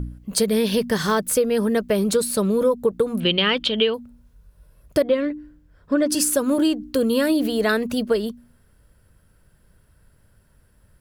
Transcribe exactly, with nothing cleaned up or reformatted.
जॾहिं हिक हादिसे में हुन पंहिंजो समूरो कुटुंब विञाए छॾियो, त ॼणु हुन जी समूरी दुनिया ई वीरान थी पेई।